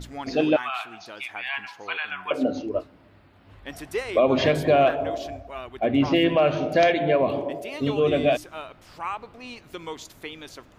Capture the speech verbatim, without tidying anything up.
It's one who actually does have control in this sura. And today, babu shakka hadisai masu tarin yawa sun zo daga probably the most famous of